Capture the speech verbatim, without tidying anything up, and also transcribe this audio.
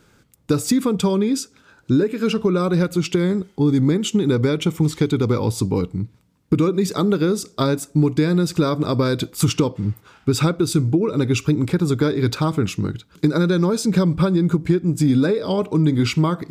Das Ziel von Tony's, leckere Schokolade herzustellen und die Menschen in der Wertschöpfungskette dabei auszubeuten. Bedeutet nichts anderes, als moderne Sklavenarbeit zu stoppen, weshalb das Symbol einer gesprengten Kette sogar ihre Tafeln schmückt. In einer der neuesten Kampagnen kopierten sie Layout und den Geschmack